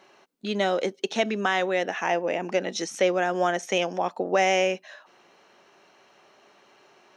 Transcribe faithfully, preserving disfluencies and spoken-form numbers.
You know, it, it can't be my way or the highway. I'm gonna just say what I want to say and walk away.